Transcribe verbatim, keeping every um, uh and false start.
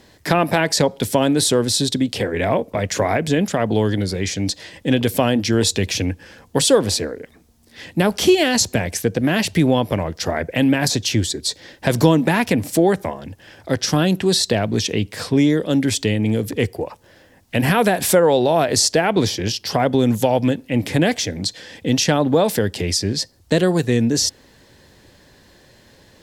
Compacts help define the services to be carried out by tribes and tribal organizations in a defined jurisdiction or service area. Now, key aspects that the Mashpee Wampanoag tribe and Massachusetts have gone back and forth on are trying to establish a clear understanding of I C W A and how that federal law establishes tribal involvement and connections in child welfare cases that are within the state.